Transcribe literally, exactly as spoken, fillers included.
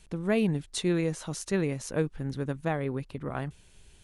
The reign of Tullius Hostilius opens with a very wicked rhyme.